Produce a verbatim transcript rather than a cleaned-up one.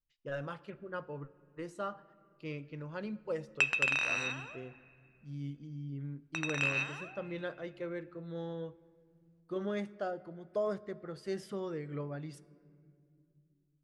Y además que es una pobreza que, que nos han impuesto históricamente. Y, y, y bueno, entonces también ha- hay que ver cómo, cómo, esta, cómo todo este proceso de globalización